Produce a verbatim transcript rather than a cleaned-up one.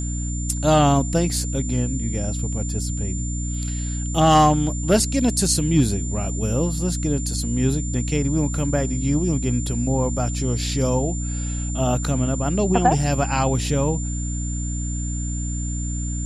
Uh, thanks again, you guys, for participating. Um, let's get into some music, Rockwells. Let's get into some music. Then, Katie, we're going to come back to you. We're going to get into more about your show uh, coming up. I know we okay. only have an hour show.